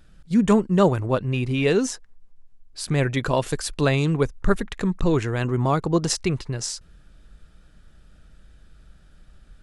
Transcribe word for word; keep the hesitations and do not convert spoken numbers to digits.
You don't know in what need he is," Smerdjakov explained with perfect composure and remarkable distinctness.